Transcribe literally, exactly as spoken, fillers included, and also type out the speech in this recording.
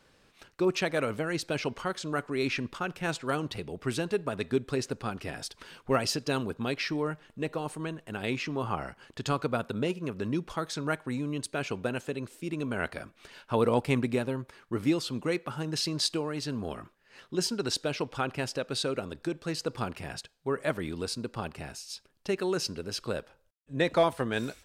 Go check out a very special Parks and Recreation podcast roundtable presented by The Good Place the Podcast, where I sit down with Mike Schur, Nick Offerman, and Aisha Mohar to talk about the making of the new Parks and Rec reunion special benefiting Feeding America, how it all came together, reveal some great behind-the-scenes stories, and more. Listen to the special podcast episode on The Good Place the Podcast, wherever you listen to podcasts. Take a listen to this clip. Nick Offerman,